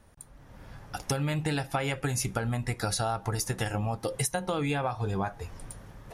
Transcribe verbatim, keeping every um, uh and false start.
Actualmente la falla principalmente causada por este terremoto está todavía bajo debate.